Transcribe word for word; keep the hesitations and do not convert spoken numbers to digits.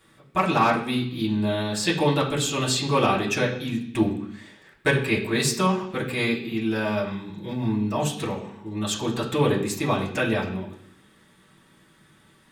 parlarvi in eh, seconda persona singolare, cioè il tu. Perché questo? Perché il, ehm, un nostro, un ascoltatore di Stivale Italiano